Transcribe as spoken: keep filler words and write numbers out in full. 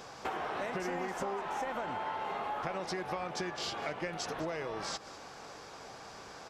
Pretty lethal. Seven. Penalty advantage against Wales.